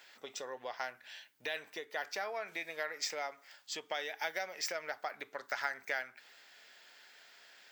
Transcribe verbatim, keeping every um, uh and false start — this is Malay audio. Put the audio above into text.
pencerobohan dan kekacauan di negara Islam supaya agama Islam dapat dipertahankan.